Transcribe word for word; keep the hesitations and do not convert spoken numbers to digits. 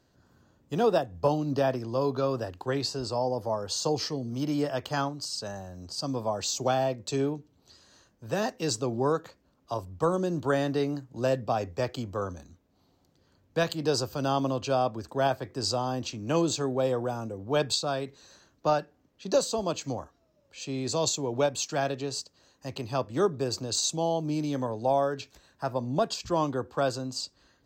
You know that Bone Daddy logo that graces all of our social media accounts and some of our swag too? That is the work of Berman Branding, led by Becky Berman. Becky does a phenomenal job with graphic design. She knows her way around a website, but she does so much more. She's also a web strategist and can help your business, small, medium, or large, have a much stronger presence